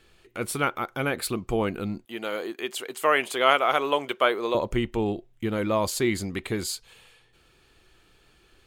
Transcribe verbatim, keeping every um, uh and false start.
It's an an excellent point, and you know it, it's it's very interesting. I had I had a long debate with a lot of people, you know, last season because